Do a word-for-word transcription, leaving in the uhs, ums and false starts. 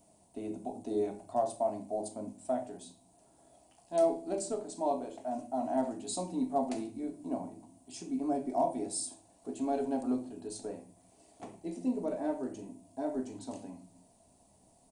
the, the, the corresponding Boltzmann factors. Now let's look a small bit on, on averages. Something you probably, you, you know, it should be, it might be obvious, but you might have never looked at it this way. If you think about averaging, averaging something,